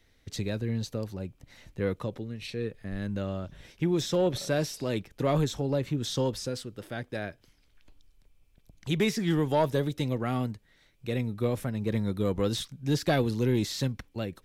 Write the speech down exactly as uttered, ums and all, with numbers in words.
together and stuff, like they're a couple and shit, and uh he was so obsessed, like throughout his whole life he was so obsessed with the fact that he basically revolved everything around getting a girlfriend and getting a girl, bro. This this guy was literally simp like